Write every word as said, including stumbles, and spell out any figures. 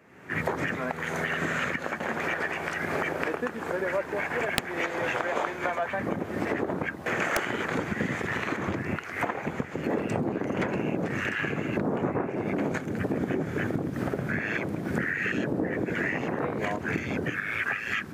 Tu sais, tu peux les voir sortir et puis je vais appeler demain matin comme tu dis.